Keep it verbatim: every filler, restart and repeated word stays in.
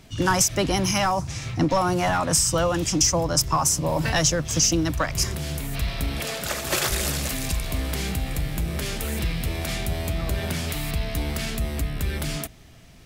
Nice big inhale and blowing it out as slow and controlled as possible as you're pushing the brick.